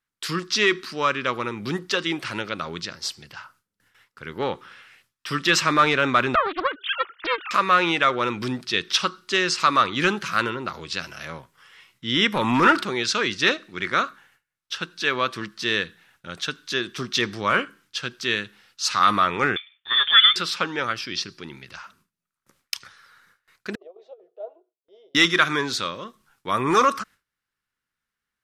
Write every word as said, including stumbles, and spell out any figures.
둘째 부활이라고 하는 문자적인 단어가 나오지 않습니다. 그리고 둘째 사망이라는 말은 사망이라고 하는 문제, 첫째 사망 이런 단어는 나오지 않아요. 이 본문을 통해서 이제 우리가 첫째와 둘째, 첫째, 둘째 부활, 첫째 사망을 설명할 수 있을 뿐입니다. 근데 여기서 일단 이 얘기를 하면서 왕노릇